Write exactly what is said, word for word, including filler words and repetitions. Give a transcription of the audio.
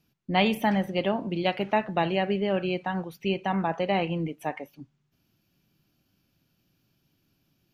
Nahi izanez gero, bilaketak baliabide horietan guztietan batera egin ditzakezu.